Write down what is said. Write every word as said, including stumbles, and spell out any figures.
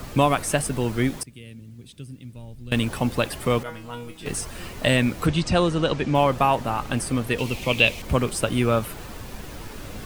more accessible route to gaming, which doesn't involve learning complex programming languages. Um, could you tell us a little bit more about that and some of the other product products that you have